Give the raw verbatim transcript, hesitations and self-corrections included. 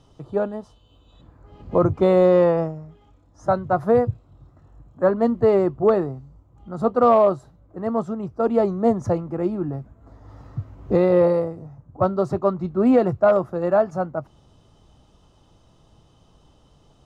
regiones, porque Santa Fe realmente puede. Nosotros tenemos una historia inmensa, increíble. Eh, cuando se constituía el Estado Federal, Santa Fe